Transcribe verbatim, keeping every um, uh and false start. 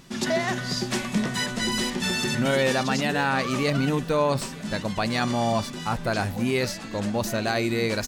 nueve de la mañana y diez minutos. Te acompañamos hasta las diez con Voz al Aire. Gracias.